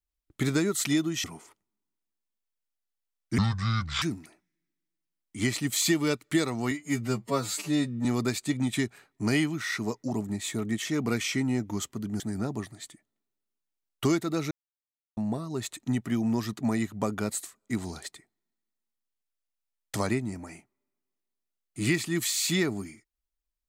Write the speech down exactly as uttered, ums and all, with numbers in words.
передает следующий ров. Люди джинны. Если все вы от первого и до последнего достигнете наивысшего уровня сердечия обращения к Господу местной набожности, то это даже малость не приумножит моих богатств и власти. Творения мои, если все вы